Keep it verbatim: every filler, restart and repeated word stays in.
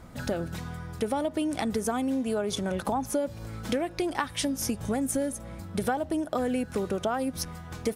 developing and designing the original concept, directing action sequences, developing early prototypes,